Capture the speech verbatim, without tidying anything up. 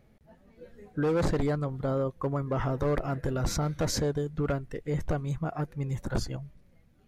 Luego sería nombrado como embajador ante la Santa Sede durante esta misma administración.